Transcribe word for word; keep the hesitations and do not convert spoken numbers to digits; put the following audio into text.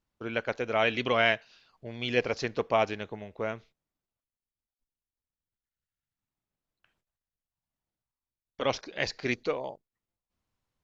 della cattedrale. Il libro è un milletrecento pagine comunque. eh. Però sc- è scritto.